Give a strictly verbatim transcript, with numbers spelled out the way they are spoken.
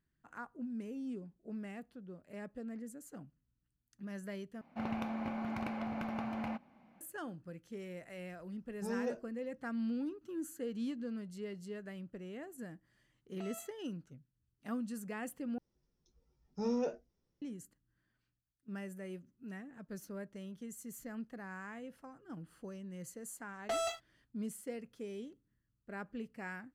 A, o meio, o método é a penalização. Mas daí também... Porque é, o empresário, é. quando ele está muito inserido no dia a dia da empresa, ele sente. É um desgaste muito... É. Mas daí, né, a pessoa tem que se centrar e falar, não, foi necessário, me cerquei para aplicar